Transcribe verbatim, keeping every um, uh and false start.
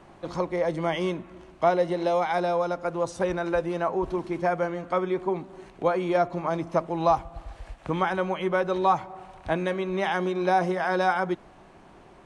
الخلق أجمعين. قال جل وعلا: ولقد وصينا الذين أوتوا الكتاب من قبلكم وإياكم أن اتقوا الله. ثم اعلموا عباد الله أن من نعم الله على عبده